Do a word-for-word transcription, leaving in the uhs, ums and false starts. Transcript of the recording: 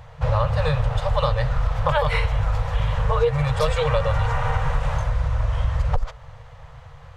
나한테는 좀 차분하네. 어, 기분이 쪄지고 나더니.